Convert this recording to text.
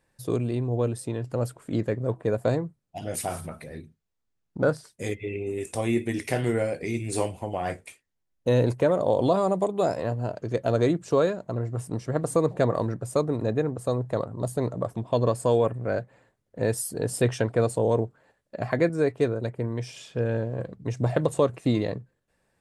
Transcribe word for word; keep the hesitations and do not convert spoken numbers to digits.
تقول لي ايه الموبايل الصيني اللي انت ماسكه في ايدك ده وكده، فاهم؟ انا فاهمك، ايوه. بس إيه طيب الكاميرا ايه نظامها معاك؟ آه، الكاميرا، آه، والله انا برضو يعني انا غ- أنا غريب شويه. انا مش بس مش بحب استخدم كاميرا، او مش بستخدم، نادرا بستخدم الكاميرا. مثلا ابقى في محاضره اصور آه، آه، س- سيكشن كده اصوره، آه، حاجات زي كده. لكن مش آه، مش بحب اتصور كتير يعني.